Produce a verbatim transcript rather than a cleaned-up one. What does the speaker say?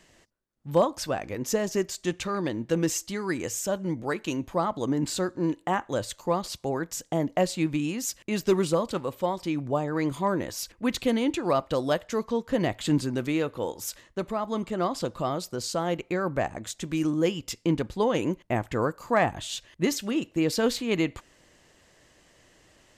Volkswagen says it's determined the mysterious sudden braking problem in certain Atlas Cross Sports and S U Vs is the result of a faulty wiring harness, which can interrupt electrical connections in the vehicles. The problem can also cause the side airbags to be late in deploying after a crash. This week, the Associated